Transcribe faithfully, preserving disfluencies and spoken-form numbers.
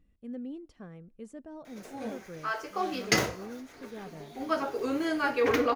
In the meantime, Isabel and Silverbright are rooms together. 뭔가 자꾸 은은하게 올라.